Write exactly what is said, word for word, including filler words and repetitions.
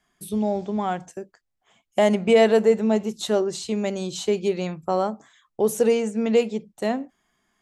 Uzun oldum artık. Yani bir ara dedim hadi çalışayım hani işe gireyim falan. O sıra İzmir'e gittim.